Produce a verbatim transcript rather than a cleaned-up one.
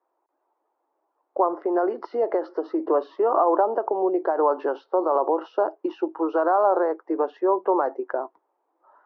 Quan finalitzi aquesta situació, hauran de comunicar-ho al gestor de la borsa i suposarà la reactivació automàtica.